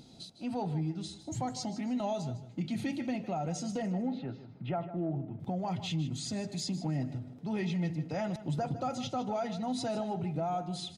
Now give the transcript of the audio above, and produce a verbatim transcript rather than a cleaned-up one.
envolvidos com facção criminosa. E que fique bem claro, essas denúncias, de acordo com o artigo cento e cinquenta do Regimento Interno, os deputados estaduais não serão obrigados